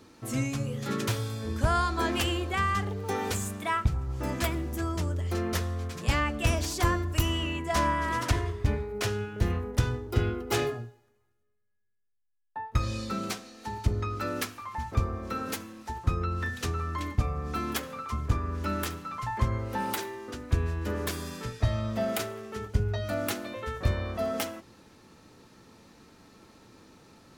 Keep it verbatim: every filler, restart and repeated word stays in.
Cómo olvidar nuestra juventud y aquella vida.